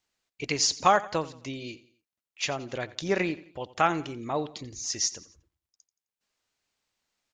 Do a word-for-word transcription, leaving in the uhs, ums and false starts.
It is part of the Chandragiri-Pottangi mountain system.